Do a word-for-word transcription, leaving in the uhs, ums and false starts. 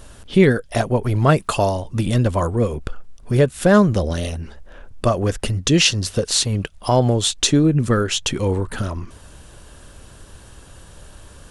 Here, at what we might call the end of our rope, we had found the land, but with conditions that seemed almost too adverse to overcome.